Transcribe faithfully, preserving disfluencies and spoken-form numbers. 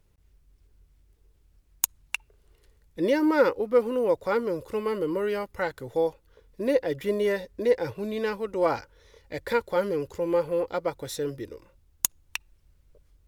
Nneɛma a wobɛhunu wɔ Kwame Nkrumah Memorial Park hɔ ne adwinneɛ ne ahonini ahodoɔ a ɛka Kwame Nkrumah ho abakɔsɛm binom.